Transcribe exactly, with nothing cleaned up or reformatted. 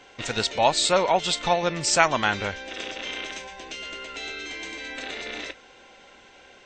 for this boss, so I'll just call him Salamander.